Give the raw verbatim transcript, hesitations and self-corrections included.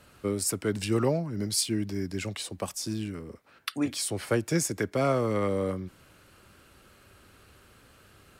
Heu, ça peut être violent et même s'il y a eu des des gens qui sont partis, heu et Oui. qui se sont fightés, c'était pas, hem